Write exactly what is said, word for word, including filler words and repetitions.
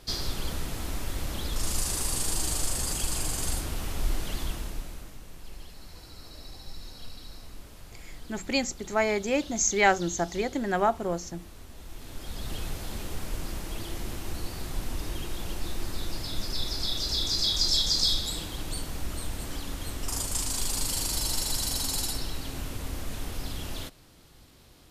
Но в принципе твоя деятельность связана с ответами на вопросы.